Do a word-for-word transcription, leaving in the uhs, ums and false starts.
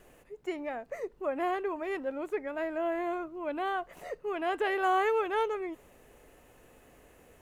จริงอ่ะหัวหน้าดูไม่เห็นจะรู้สึกอะไรเลยอ่ะหัวหน้าหัวหน้าใจร้ายหัวหน้าทำอย่าง